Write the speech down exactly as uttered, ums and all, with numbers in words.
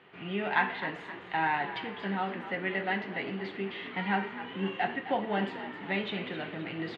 new actions, uh, tips on how to stay relevant in the industry, and how uh, people who want to venture into the film industry